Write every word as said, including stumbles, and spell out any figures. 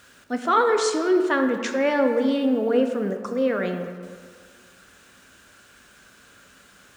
My father soon found a trail leading away from the clearing.